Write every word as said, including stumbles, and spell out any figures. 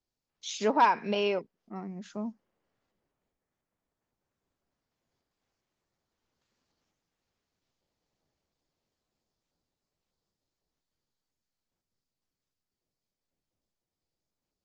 实话没有。嗯，你说。